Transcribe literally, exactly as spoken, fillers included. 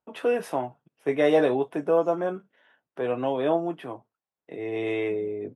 mucho de eso. Sé que a ella le gusta y todo también, pero no veo mucho. Eh,